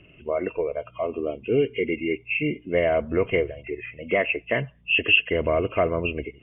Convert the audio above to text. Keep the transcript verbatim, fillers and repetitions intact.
varlık olarak algılandığı L D H C veya blok evren görüşüne gerçekten sıkı sıkıya bağlı kalmamız mı gerekiyor?